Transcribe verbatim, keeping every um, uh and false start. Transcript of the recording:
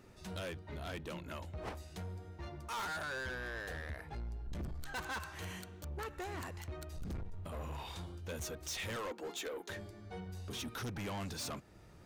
I I don't know. Arr! Not bad. Oh, that's a terrible joke. But you could be on to something.